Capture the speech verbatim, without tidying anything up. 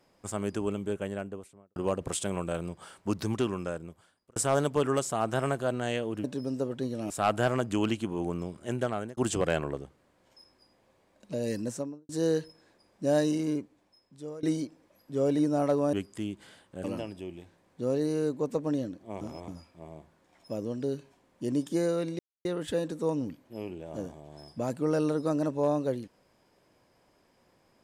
സമയത്ത് പോലും കഴിഞ്ഞ രണ്ട് വർഷമായിട്ട് ഒരുപാട് പ്രശ്നങ്ങളുണ്ടായിരുന്നു, ബുദ്ധിമുട്ടുകളുണ്ടായിരുന്നു. പ്രസാദിനെ പോലുള്ള സാധാരണക്കാരനായ ഒരു ബന്ധപ്പെട്ടിരിക്കുന്ന സാധാരണ ജോലിക്ക് പോകുന്നു, എന്താണ് അതിനെക്കുറിച്ച് പറയാനുള്ളത്? എന്നെ സംബന്ധിച്ച് ഞാൻ ഈ ജോലി ജോലി നാടകമായ വ്യക്തി എന്താണ് ജോലി ജോലി കൊത്തപ്പണിയാണ്. അപ്പം അതുകൊണ്ട് എനിക്ക് വലിയ വിഷയമായിട്ട് തോന്നുന്നില്ല. ബാക്കിയുള്ള എല്ലാവർക്കും അങ്ങനെ പോകാൻ കഴിയും.